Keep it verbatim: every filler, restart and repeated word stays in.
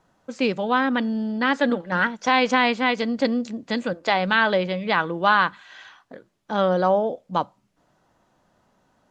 สิเพราะว่ามันน่าสนุกนะใช่ใช่ใช่ฉันฉันฉันสนใจมากเลยฉันอยากรู้ว่าเออแล้วแบบ